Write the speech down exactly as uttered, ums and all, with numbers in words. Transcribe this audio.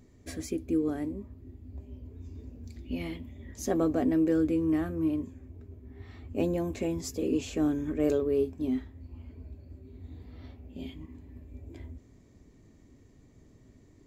Sa City one. Yan. Sa baba ng building namin. Yan yung train station, railway niya. Yan.